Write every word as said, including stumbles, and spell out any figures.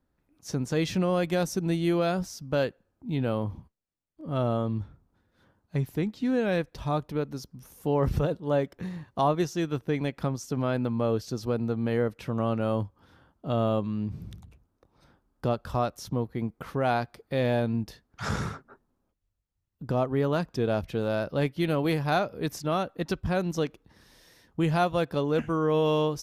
sensational, I guess, in the U S, but, you know, um, I think you and I have talked about this before, but, like, obviously the thing that comes to mind the most is when the mayor of Toronto um, got caught smoking crack and got reelected after that. Like, you know, we have, it's not, it depends, like, we have, like, a liberal